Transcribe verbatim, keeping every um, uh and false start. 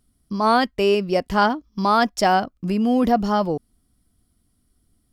ಮಾ ತೇ ವ್ಯಥಾ ಮಾ ಚ ವಿಮೂಢಭಾವೋ।